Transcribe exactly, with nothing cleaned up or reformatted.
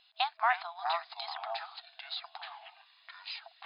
Aunt Martha will disapprove.